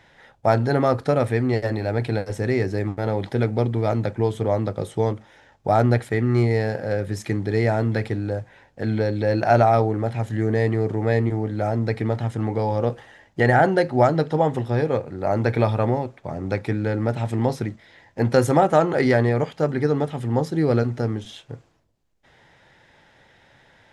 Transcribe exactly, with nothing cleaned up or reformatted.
وعندنا ما اكترها فاهمني، يعني الاماكن الاثريه زي ما انا قلت لك برضو، عندك الاقصر وعندك اسوان، وعندك فاهمني آه، في اسكندريه عندك ال ال ال القلعه والمتحف اليوناني والروماني، واللي عندك المتحف المجوهرات. يعني عندك، وعندك طبعا في القاهره اللي عندك الاهرامات، وعندك ال- المتحف المصري. انت سمعت عن، يعني رحت قبل كده المتحف المصري ولا انت مش؟